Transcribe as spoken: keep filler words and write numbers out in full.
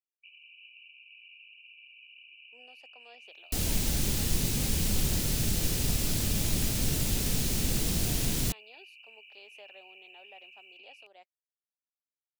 No sé cómo decirlo. Años, como que se reúnen a hablar en familia sobre